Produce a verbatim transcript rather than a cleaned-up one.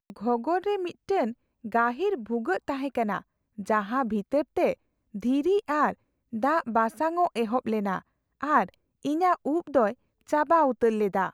ᱜᱷᱚᱸᱜᱚᱨ ᱨᱮ ᱢᱤᱫᱴᱟᱝ ᱜᱟᱹᱦᱤᱨ ᱵᱷᱩᱜᱟᱹᱜ ᱛᱟᱦᱮᱸ ᱠᱟᱱᱟ ᱡᱟᱦᱟᱸ ᱵᱷᱤᱛᱟᱹᱨ ᱛᱮ ᱫᱷᱤᱨᱤ ᱟᱨ ᱫᱟᱜ ᱵᱟᱥᱟᱝᱼᱚᱜ ᱮᱦᱚᱵ ᱞᱮᱱᱟ ᱟᱨ ᱤᱧᱟᱹᱜ ᱩᱯ ᱫᱚᱭ ᱪᱟᱵᱟ ᱩᱛᱟᱹᱨ ᱞᱮᱫᱟ ᱾